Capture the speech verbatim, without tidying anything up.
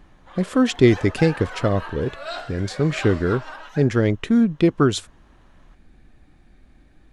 I first ate the cake of chocolate, then some sugar, and drank two dippers